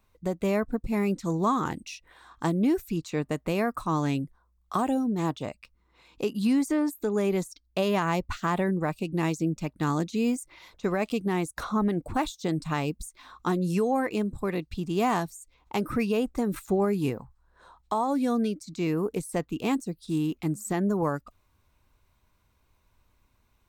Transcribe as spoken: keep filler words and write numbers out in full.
that they are preparing to launch a new feature that they are calling Auto Magic. It uses the latest A I pattern recognizing technologies to recognize common question types on your imported P D Fs and create them for you. All you'll need to do is set the answer key and send the work